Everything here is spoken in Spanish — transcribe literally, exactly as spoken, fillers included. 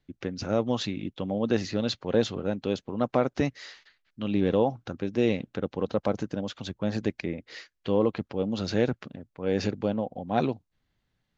y pensábamos y, y tomamos decisiones por eso, ¿verdad? Entonces, por una parte, nos liberó, tal vez de, pero por otra parte tenemos consecuencias de que todo lo que podemos hacer eh, puede ser bueno o malo.